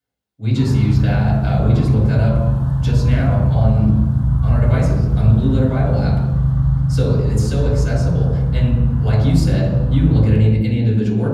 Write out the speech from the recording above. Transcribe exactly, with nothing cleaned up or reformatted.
We just used that, uh, we just looked that up just now on, on our devices, on the Blue Letter Bible app. So it's so accessible. And like you said, you can look at any, any individual word